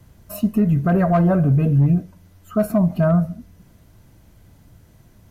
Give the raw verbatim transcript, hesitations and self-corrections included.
Cité du Palais Royal de Belleville, soixante-quinze,